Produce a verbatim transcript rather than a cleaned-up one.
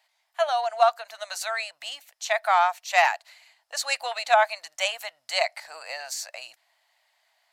Hello and welcome to the Missouri Beef Checkoff Chat. This week we'll be talking to David Dick, who is a